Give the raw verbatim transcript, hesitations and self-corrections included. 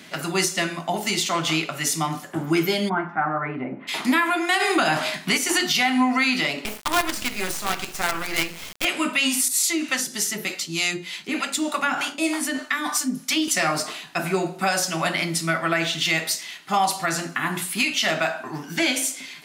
of the wisdom of the astrology of this month within my tarot reading. Now remember, this is a general reading. If I was to give you a psychic tarot reading, it would be super specific to you. It would talk about the ins and outs and details of your personal and intimate relationships, past, present, and future. But this